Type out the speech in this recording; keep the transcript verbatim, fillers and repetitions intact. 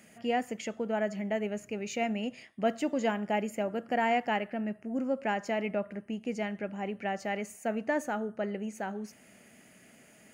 किया। शिक्षकों द्वारा झंडा दिवस के विषय में बच्चों को जानकारी से अवगत कराया। कार्यक्रम में पूर्व प्राचार्य डॉक्टर पी के जैन, प्रभारी प्राचार्य सविता साहू, पल्लवी साहू